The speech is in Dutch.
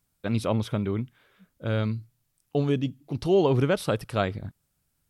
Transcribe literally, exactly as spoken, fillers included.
en iets anders gaan doen. Um, om weer die controle over de wedstrijd te krijgen.